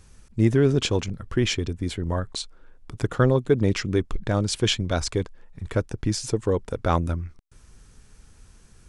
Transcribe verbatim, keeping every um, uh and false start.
Neither of the children appreciated these remarks, but the colonel good-naturedly put down his fishing basket and cut the pieces of rope that bound them.